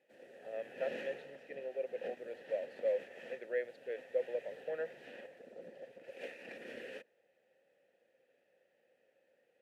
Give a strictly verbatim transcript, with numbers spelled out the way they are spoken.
Um, not to mention he's getting a little bit older as well, so I think the Ravens could double up on corner.